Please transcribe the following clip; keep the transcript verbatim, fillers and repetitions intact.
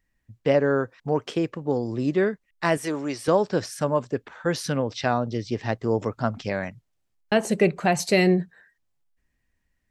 better, more capable leader as a result of some of the personal challenges you've had to overcome, Karen? That's a good question.